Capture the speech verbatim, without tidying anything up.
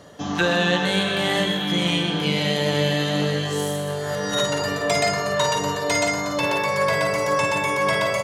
Burning everything else.